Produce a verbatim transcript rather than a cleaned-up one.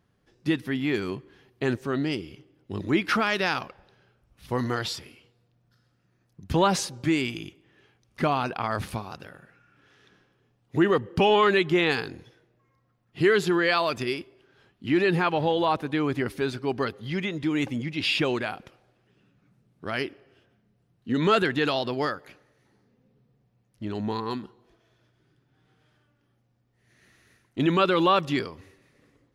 did for you and for me when we cried out for mercy. Blessed be God our Father. We were born again. Here's the reality. You didn't have a whole lot to do with your physical birth. You didn't do anything. You just showed up, right? Your mother did all the work. You know, mom. And your mother loved you.